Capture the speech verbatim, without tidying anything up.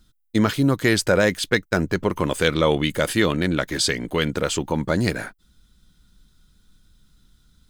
Imagino que estará expectante por conocer la ubicación en la que se encuentra su compañera.